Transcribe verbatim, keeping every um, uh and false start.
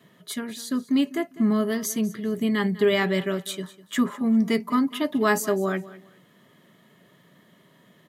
submitted models including Andrea Verrocchio, to whom the contract was awarded.